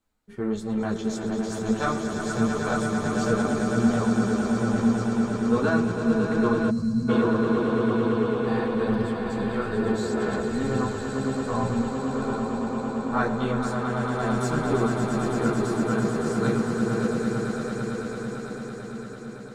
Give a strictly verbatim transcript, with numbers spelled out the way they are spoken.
Furiously matches the count, send the best, set up the email. Well then, go to mail, and then this one's in here, they just send an email from Hide Games, and simply look at the service.